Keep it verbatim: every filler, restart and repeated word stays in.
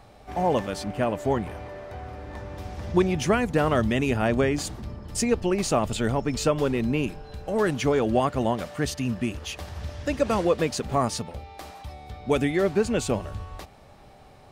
all of us in California. When you drive down our many highways, see a police officer helping someone in need, or enjoy a walk along a pristine beach, think about what makes it possible. Whether you're a business owner,